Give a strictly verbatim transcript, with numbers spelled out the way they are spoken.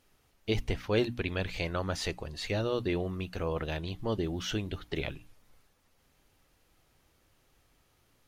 Este fue el primer genoma secuenciado de un microorganismo de uso industrial.